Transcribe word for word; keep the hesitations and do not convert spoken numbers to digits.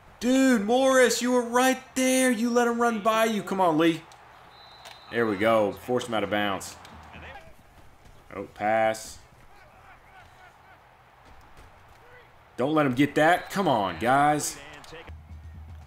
Dude, Morris, you were right there. You let him run by you. Come on, Lee. There we go. Forced him out of bounds. Oh, pass. Don't let him get that. Come on, guys.